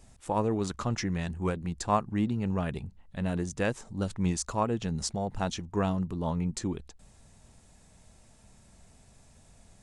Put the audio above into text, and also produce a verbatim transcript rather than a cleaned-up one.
Father was a countryman who had me taught reading and writing, and at his death left me his cottage and the small patch of ground belonging to it.